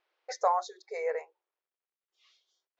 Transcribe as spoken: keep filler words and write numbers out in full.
bystânsútkearing.